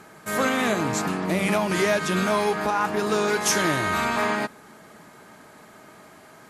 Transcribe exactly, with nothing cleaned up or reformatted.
Friends ain't on the edge of no popular trend.